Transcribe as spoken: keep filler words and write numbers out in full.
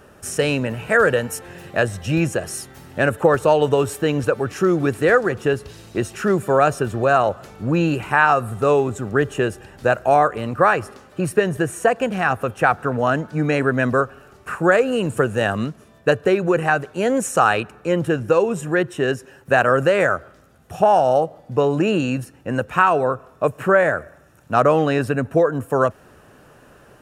same inheritance as Jesus. And of course, all of those things that were true with their riches is true for us as well. We have those riches that are in Christ. He spends the second half of chapter one, you may remember, praying for them that they would have insight into those riches that are there. Paul believes in the power of prayer. Not only is it important for a